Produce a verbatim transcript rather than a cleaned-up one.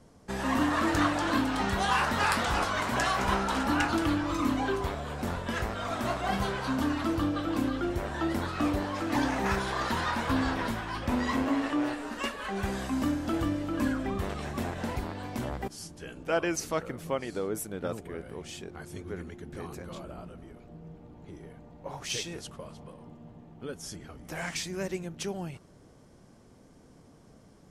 That is fucking funny though, isn't it, Uthgerd? Oh shit. I think we better make a dawn god out of you. Here. Oh take shit. This crossbow. Let's see how you They're actually letting him join.